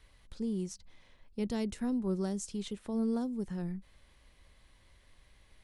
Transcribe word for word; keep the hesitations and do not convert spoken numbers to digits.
Pleased, yet I trembled lest he should fall in love with her.